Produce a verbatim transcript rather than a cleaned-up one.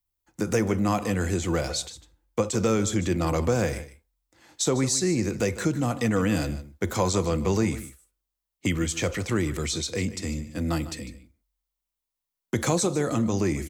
that they would not enter his rest, but to those who did not obey. So we see that they could not enter in because of unbelief. Hebrews chapter three, verses eighteen and nineteen. Because of their unbelief,